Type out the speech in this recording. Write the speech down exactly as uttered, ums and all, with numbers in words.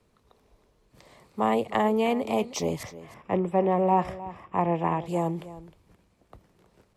Mae angen edrych yn fanylach ar yr arian.